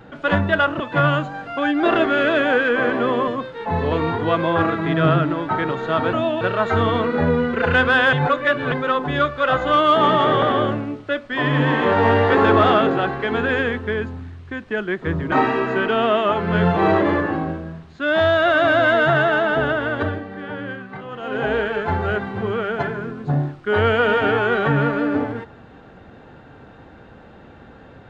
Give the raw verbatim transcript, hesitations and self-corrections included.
Frente a las rocas hoy me revelo con tu amor tirano que no sabe de razón. Revelo que en mi propio corazón te pido que te vayas, que me dejes, que te alejes de una vez, será mejor. Sé que lloraré después, que